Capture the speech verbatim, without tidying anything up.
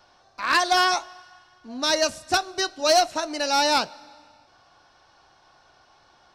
على ما يستنبط ويفهم من الآيات.